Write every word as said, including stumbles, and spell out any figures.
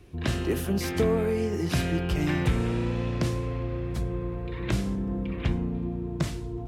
Different story this became.